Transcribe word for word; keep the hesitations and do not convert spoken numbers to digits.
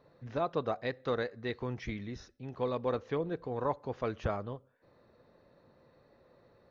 Realizzato da Ettore De Concilis in collaborazione con Rocco Falciano.